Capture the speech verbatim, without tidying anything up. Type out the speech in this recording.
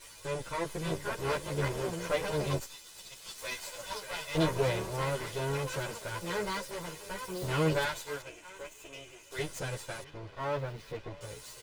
I am confident that not even the most trifling incident in any way mar the general satisfaction. No ambassador has expressed to me. No ambassador has expressed to me great satisfaction in all that has taken place.